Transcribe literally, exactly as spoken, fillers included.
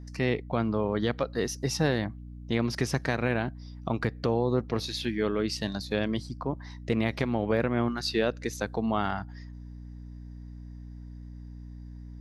Es que cuando ya pa- es, esa, digamos que esa carrera, aunque todo el proceso yo lo hice en la Ciudad de México, tenía que moverme a una ciudad que está como a